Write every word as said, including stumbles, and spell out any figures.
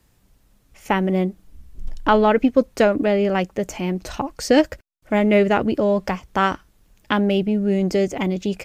feminine. A lot of people don't really like the term toxic, but I know that we all get that, and maybe wounded energy